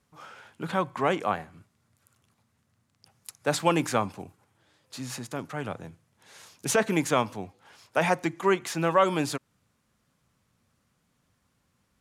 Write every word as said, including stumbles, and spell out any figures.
look how great I am. That's one example. Jesus says, don't pray like them. The second example, they had the Greeks and the Romans